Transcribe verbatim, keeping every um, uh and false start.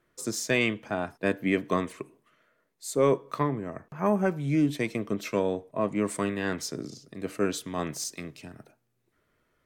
It's the same path that we have gone through. So, Kamyar, how have you taken control of your finances in the first months in Canada?